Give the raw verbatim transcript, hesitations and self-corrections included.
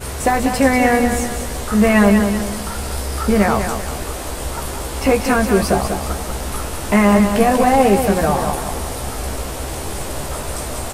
Sagittarians, then, you know, take time for yourself and get away from it all.